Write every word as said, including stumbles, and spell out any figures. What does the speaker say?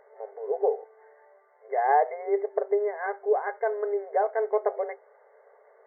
Memburuku. Jadi sepertinya aku akan meninggalkan kota bonek.